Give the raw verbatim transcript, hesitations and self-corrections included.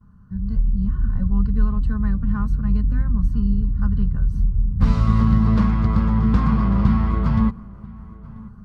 And yeah, I will give you a little tour of my open house when I get there, and we'll see how the day goes.